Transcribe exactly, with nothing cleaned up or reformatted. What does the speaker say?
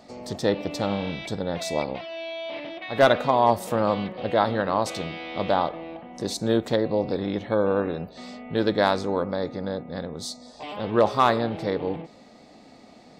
to take the tone to the next level. I got a call from a guy here in Austin about this new cable that he had heard and knew the guys that were making it, and it was a real high-end cable.